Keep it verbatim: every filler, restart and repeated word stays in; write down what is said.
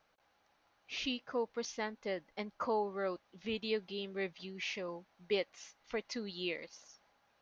She co-presented and co-wrote video game review show "Bits" for two years.